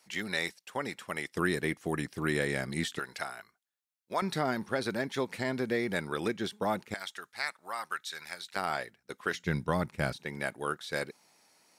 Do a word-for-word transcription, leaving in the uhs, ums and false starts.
June eighth, twenty twenty-three at eight forty-three a m Eastern Time. One-time presidential candidate and religious broadcaster Pat Robertson has died, the Christian Broadcasting Network said.